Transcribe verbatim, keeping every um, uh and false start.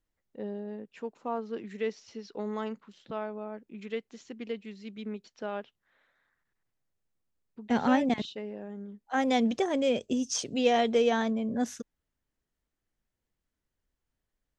Ee, çok fazla ücretsiz online kurslar var. Ücretlisi bile cüzi bir miktar. Bu E, güzel bir aynen. şey yani. Aynen. Bir de hani hiçbir yerde yani nasıl